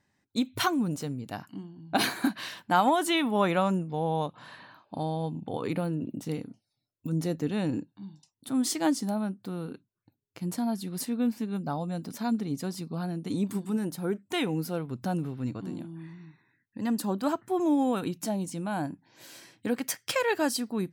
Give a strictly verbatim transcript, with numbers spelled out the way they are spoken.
입학 문제입니다. 음. 나머지 뭐 이런 뭐, 어, 뭐 이런 이제 문제들은 음. 좀 시간 지나면 또 괜찮아지고 슬금슬금 나오면 또 사람들이 잊어지고 하는데 이 부분은 절대 용서를 못하는 부분이거든요. 음. 왜냐하면 저도 학부모 입장이지만 이렇게 특혜를 가지고